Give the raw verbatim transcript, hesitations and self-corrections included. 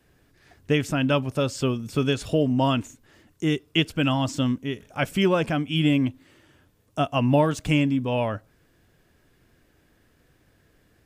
they've signed up with us. So so this whole month, it, it's been awesome. It, I feel like I'm eating a, a Mars candy bar